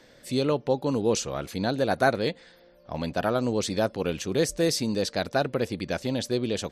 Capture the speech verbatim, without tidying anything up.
Cielo poco nuboso. Al final de la tarde aumentará la nubosidad por el sureste, sin descartar precipitaciones débiles o